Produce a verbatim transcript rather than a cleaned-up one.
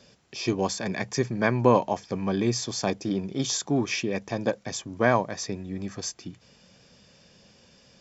She was an active member of the Malay society in each school she attended as well as in university.